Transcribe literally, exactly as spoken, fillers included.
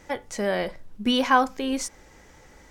to be healthy.